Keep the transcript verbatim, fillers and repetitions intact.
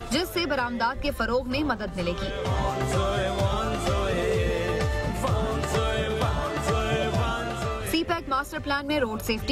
जिससे बरामदात के फरोग में मदद मिलेगी। सी पैक मास्टर प्लान में रोड सेफ्टी